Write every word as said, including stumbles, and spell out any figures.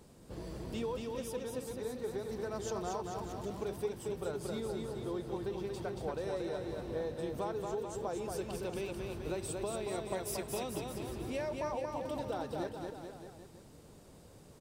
E hoje recebemos esse grande evento internacional com prefeitos do Brasil, eu encontrei gente da Coreia, é, de vários outros países aqui também, da Espanha, participando, e é uma oportunidade, né?